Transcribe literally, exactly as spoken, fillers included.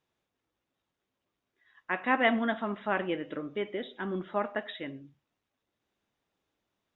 Acaba amb una fanfàrria de trompetes amb un fort accent.